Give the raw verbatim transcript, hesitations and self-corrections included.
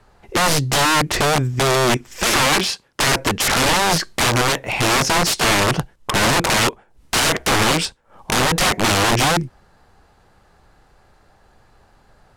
is due to the fears that the Chinese government has installed, quote-unquote, backdoors on the technology